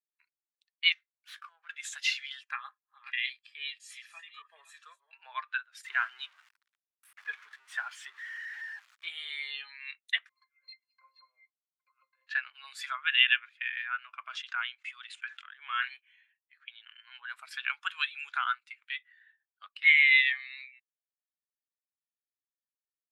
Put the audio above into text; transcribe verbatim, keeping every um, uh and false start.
e scopre di sta civiltà, ok, che si fa di proposito mordere da sti ragni per potenziarsi e, e cioè non, non si fa vedere perché hanno capacità in più rispetto agli umani e quindi non, non vogliono farsi vedere, un po' tipo di mutanti, ok?